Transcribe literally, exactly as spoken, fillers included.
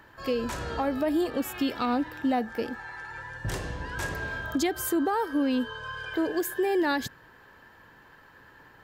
के और वहीं उसकी आंख लग गई। जब सुबह हुई तो उसने नाश्ता